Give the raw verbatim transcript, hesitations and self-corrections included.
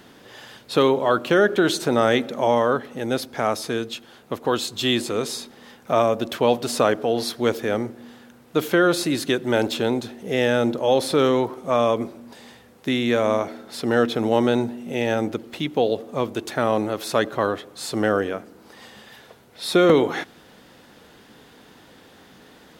So our characters tonight are, in this passage, of course, Jesus, uh, the twelve disciples with him. The Pharisees get mentioned, and also um, the uh, Samaritan woman and the people of the town of Sychar, Samaria. So,